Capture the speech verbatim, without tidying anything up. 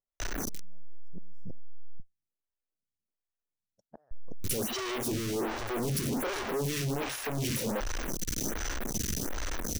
Eu vejo muito filme de comédia.